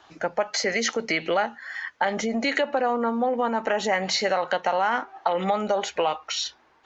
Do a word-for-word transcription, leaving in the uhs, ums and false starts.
que pot ser discutible, ens indica però una molt bona presència del català al món dels blogs.